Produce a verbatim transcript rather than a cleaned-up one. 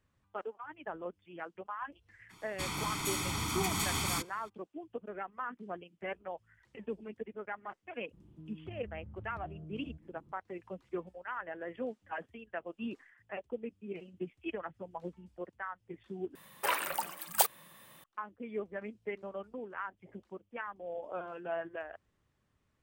domani, dall'oggi al domani, eh, quando nessun, tra l'altro, punto programmatico all'interno del documento di programmazione diceva, ecco, dava l'indirizzo da parte del Consiglio Comunale alla Giunta, al Sindaco di, eh, come dire, investire una somma così importante su... Anche io ovviamente non ho nulla, anzi supportiamo eh, l- l-